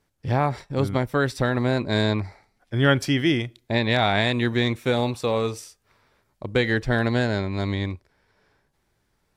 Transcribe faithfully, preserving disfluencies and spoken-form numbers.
Yeah, it was and, my first tournament, and and you're on T V, and yeah, and you're being filmed, so it was a bigger tournament, and I mean,